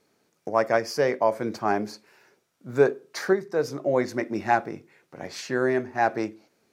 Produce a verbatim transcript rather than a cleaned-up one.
Like I say oftentimes, the truth doesn't always make me happy, but I sure am happy